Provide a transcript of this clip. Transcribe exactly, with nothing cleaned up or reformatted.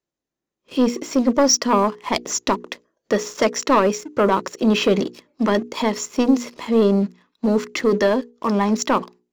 His Singapore store had stocked the sex toys products initially, but have since been moved to the online store.